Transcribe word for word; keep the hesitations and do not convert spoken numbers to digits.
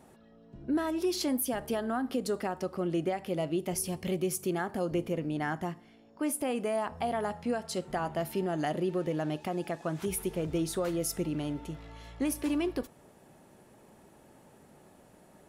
Ma gli scienziati hanno anche giocato con l'idea che la vita sia predestinata o determinata. Questa idea era la più accettata fino all'arrivo della meccanica quantistica e dei suoi esperimenti. L'esperimento